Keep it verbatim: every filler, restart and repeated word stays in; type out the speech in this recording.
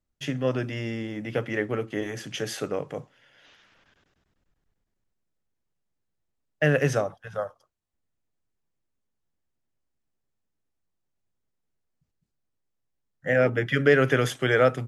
il modo di, di capire quello che è successo dopo. Eh, esatto, esatto. E vabbè, più o meno te l'ho spoilerato